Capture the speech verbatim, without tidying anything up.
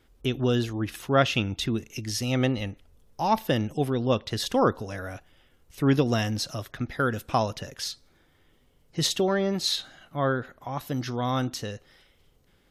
It was refreshing to examine an often overlooked historical era through the lens of comparative politics. Historians are often drawn to